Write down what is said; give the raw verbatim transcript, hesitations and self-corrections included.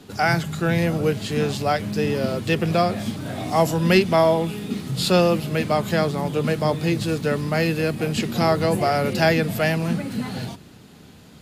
Ice cream, which is like the uh, Dippin' Dots. Offer meatballs, subs, meatball calzones. They're meatball pizzas. They're made up in Chicago by an Italian family.